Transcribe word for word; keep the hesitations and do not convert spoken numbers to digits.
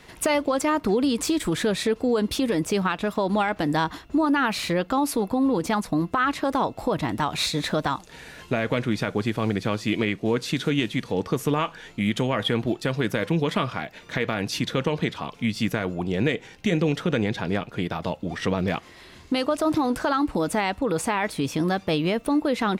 在国家独立基础设施顾问批准计划之后，墨尔本的莫纳什高速公路将从八车道扩展到十车道。来关注一下国际方面的消息，美国汽车业巨头特斯拉于周二宣布，将会在中国上海开办汽车装配厂，预计在五年内电动车的年产量可以达到五十万辆。美国总统特朗普在布鲁塞尔举行的北约峰会上